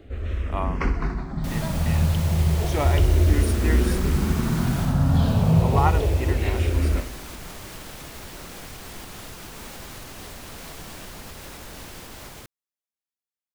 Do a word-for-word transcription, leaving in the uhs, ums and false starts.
Um, and, and so I, there's there's a lot of international stuff.